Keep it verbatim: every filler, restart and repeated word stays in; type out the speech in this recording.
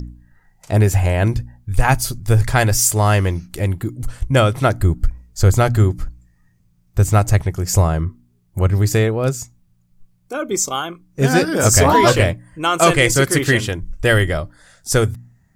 and his hand, that's the kind of slime and, and goop. No, it's not goop. So it's not goop. That's not technically slime. What did we say it was? That would be slime. Is yeah, it? Yeah, okay. Secretion. Okay. Non-sentient okay, so secretion. It's secretion. There we go. So